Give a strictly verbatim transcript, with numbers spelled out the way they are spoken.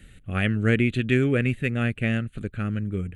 I'm ready to do anything I can for the common good.